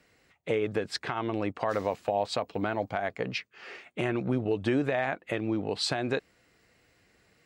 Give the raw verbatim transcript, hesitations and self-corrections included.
aid that's commonly part of a fall supplemental package. And we will do that, and we will send it